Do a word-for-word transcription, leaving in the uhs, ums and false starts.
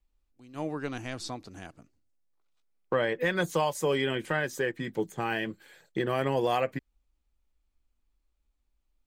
we know we're going to have something happen. Right. And it's also, you know, you're trying to save people time. You know, I know a lot of people